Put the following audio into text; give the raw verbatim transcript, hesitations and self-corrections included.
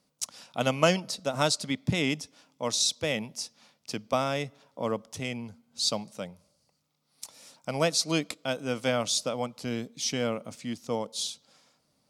an amount that has to be paid or spent to buy or obtain something. And let's look at the verse that I want to share a few thoughts